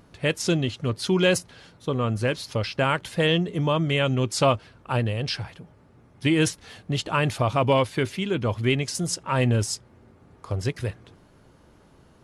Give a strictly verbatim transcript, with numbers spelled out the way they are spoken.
Hetze nicht nur zulässt, sondern selbst verstärkt, fällen immer mehr Nutzer eine Entscheidung. Sie ist nicht einfach, aber für viele doch wenigstens eines: konsequent.